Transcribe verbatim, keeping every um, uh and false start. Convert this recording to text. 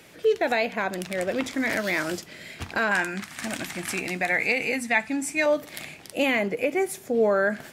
that I have in here. Let me turn it around. Um, I don't know if you can see it any better. It is vacuum sealed, and it is for